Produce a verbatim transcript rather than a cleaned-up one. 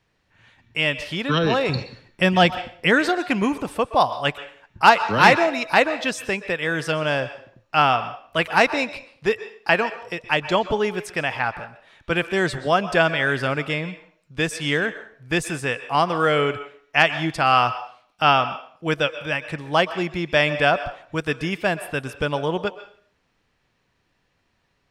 and he didn't right. play. And like Arizona can move the football. Like I, right. I don't, I don't just think that Arizona, um, like I think that I don't, I don't believe it's going to happen. But if there's one dumb Arizona game this year, this is it. On the road at Utah, um, with a that could likely be banged up with a defense that has been a little bit